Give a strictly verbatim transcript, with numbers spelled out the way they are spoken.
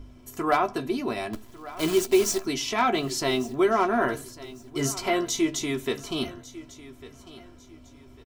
throughout the V LAN, and he's basically shouting, saying, where on earth is ten two two fifteen?